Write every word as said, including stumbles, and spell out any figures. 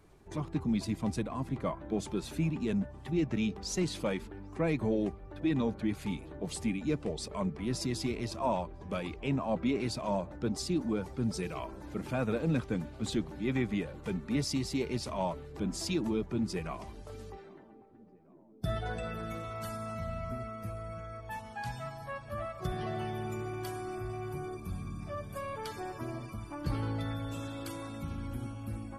Klagtekommissie van Suid-Afrika, posbus vier een twee drie ses vyf, Craig Hall twee nul twee vier of stuur die e-pos aan b c c s a by n a b s a punt co punt z a. Vir verdere inligting besoek w w w punt b c c s a punt co punt z a.